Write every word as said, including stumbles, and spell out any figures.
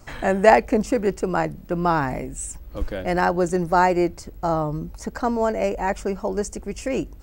And that contributed to my demise. Okay. And I was invited um, to come on a actually holistic retreat.